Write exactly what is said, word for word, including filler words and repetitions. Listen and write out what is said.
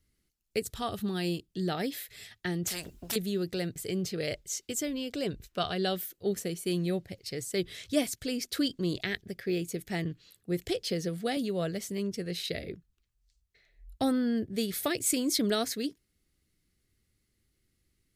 it's part of my life, and to give you a glimpse into it, it's only a glimpse, but I love also seeing your pictures. So yes, please tweet me at The Creative Pen with pictures of where you are listening to the show. On the fight scenes from last week,